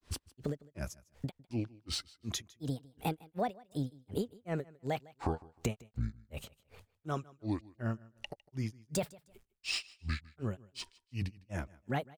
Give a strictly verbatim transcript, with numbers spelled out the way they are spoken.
Yes. And what E D M number these different E D M, right?